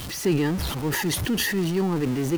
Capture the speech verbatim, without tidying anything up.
Séguin refuse toute fusion avec des